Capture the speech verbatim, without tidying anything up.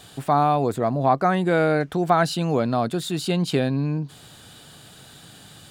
突发，我是阮慕骅。刚一个突发新闻哦，就是先前